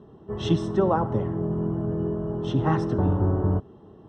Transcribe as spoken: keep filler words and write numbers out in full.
She's still out there. She has to be.